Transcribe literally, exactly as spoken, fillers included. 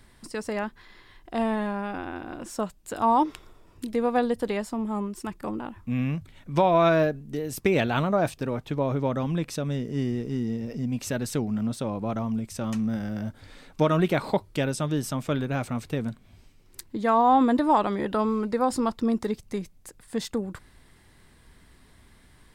måste jag säga. Eh, så att, ja, det var väl lite det som han snackade om där. Mm. Vad spelarna då efteråt? Hur var, hur var de liksom i, i, i mixade zonen och så? Var de liksom eh, var de lika chockade som vi som följde det här framför tvn? Ja, men det var de ju. De, det var som att de inte riktigt förstod